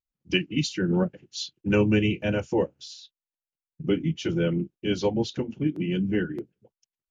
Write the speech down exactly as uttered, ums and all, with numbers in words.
The eastern rites know many anaphoras, but each of them is almost completely invariable.